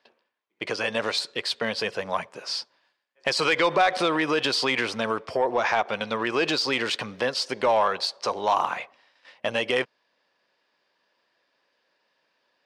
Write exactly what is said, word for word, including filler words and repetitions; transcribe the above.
because they had never experienced anything like this. And so they go back to the religious leaders and they report what happened. And the religious leaders convinced the guards to lie. And they gave